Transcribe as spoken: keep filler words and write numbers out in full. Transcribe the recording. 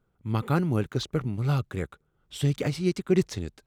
مکان مٲلکس پیٹھ مہ لاگ کریکھ ۔ سُہ ہیکہِ اسہِ ییتہِ کڈِتھ ژھُنِتھ ۔